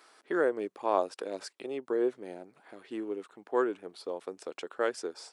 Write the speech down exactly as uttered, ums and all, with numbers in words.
Here I may pause to ask any brave man how he would have comported himself in such a crisis.